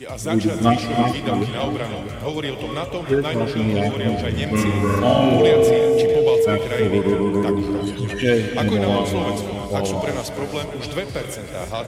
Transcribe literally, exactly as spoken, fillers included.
A začať zvyšovať výdavky na obranu. Hovorí o tom NATO, najnovšie hovoria už aj Nemci, Poliaci či pobaltské krajiny. Tak, ako je na tom Slovensku? Ak sú pre nás problém už dve percentá